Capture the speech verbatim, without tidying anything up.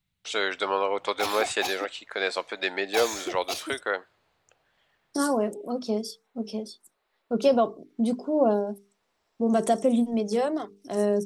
Je, je demanderai autour de moi s'il y a des gens qui connaissent un peu des médiums ou ce genre de trucs, ouais. Ah ouais, ok, ok. Ok, bon, du coup, euh, bon, bah, t'appelles une médium. euh,